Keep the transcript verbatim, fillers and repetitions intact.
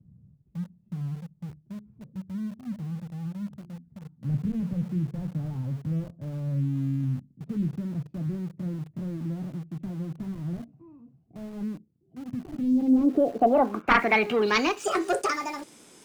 La prima partita, tra l'altro, ehm, quindi sembra sia dentro il trailer ufficiale del canale, ehm, non si sa neanche se mi ero buttato dal pullman, si buttava dalla